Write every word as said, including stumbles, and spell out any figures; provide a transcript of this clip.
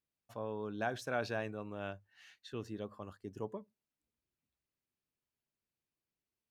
luisteraar zijn, dan uh, zullen we het hier ook gewoon nog een keer droppen.